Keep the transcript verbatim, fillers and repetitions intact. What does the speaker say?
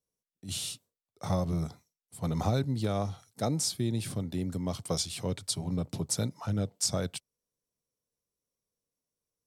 ich habe vor einem halben Jahr ganz wenig von dem gemacht, was ich heute zu hundert Prozent meiner Zeit